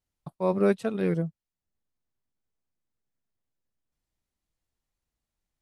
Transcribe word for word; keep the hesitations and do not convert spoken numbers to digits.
Puedo aprovecharlo, yo creo.